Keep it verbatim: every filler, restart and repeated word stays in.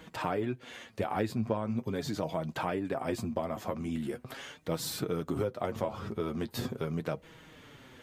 Teil der Eisenbahn und es ist auch ein Teil der Eisenbahnerfamilie. Das äh, gehört einfach äh, mit, äh, mit dabei.